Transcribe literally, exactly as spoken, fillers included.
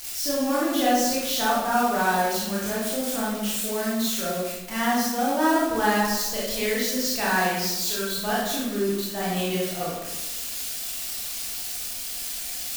So more majestic shalt thou rise, more dreadful from each foreign stroke, as the loud blast that tears the skies serves but to root thy native oak.